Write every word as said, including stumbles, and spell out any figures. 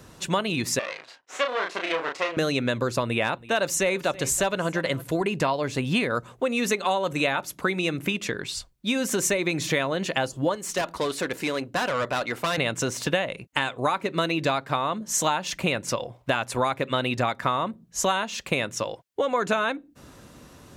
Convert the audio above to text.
How much money you saved. Similar to the over ten million members on the app that have saved up to seven hundred forty dollars a year when using all of the app's premium features. Use the Savings Challenge as one step closer to feeling better about your finances today at rocketmoney.com slash cancel. That's rocketmoney.com slash cancel. One more time.